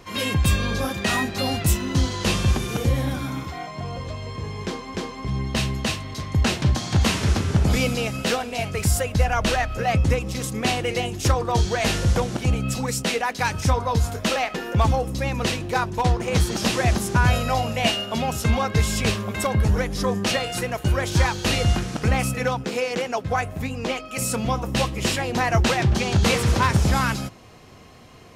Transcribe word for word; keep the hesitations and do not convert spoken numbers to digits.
What I'm gonna do, yeah. Been there, done that, they say that I rap black, they just mad it ain't Cholo rap. Don't get it twisted, I got Cholos to clap. My whole family got bald heads and straps. I ain't on that, I'm on some other shit. I'm talking retro J's in a fresh outfit, blasted up head in a white V-neck. It's some motherfucking shame how the rap game is. I shine